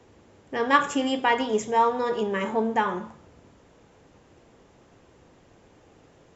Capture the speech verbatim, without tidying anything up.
Lemak Cili Padi is well known in my hometown